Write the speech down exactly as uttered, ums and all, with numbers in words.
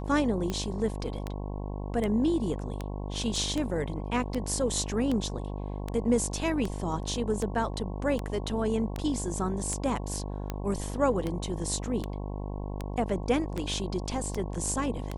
Finally, she lifted it. But immediately, she shivered and acted so strangely that Miss Terry thought she was about to break the toy in pieces on the steps or throw it into the street. Evidently, she detested the sight of it.